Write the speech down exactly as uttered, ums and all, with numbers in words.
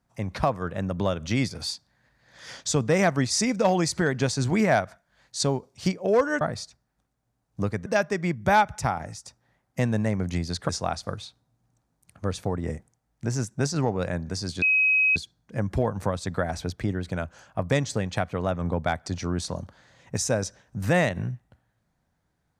and covered in the blood of Jesus. So they have received the Holy Spirit just as we have. So he ordered Christ. Look at that. That they be baptized in the name of Jesus Christ. This last verse, verse forty-eight. This is, this is where we'll end. This is just, just important for us to grasp as Peter is going to eventually in chapter eleven go back to Jerusalem. It says, then